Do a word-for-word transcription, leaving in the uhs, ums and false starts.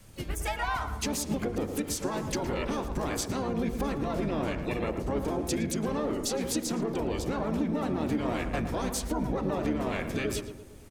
Just look at the Fitstride Jogger, half price, now only five dollars ninety-nine. What about the Profile T two ten? Save six hundred dollars, now only nine dollars ninety-nine. And bikes from one dollars ninety-nine. There's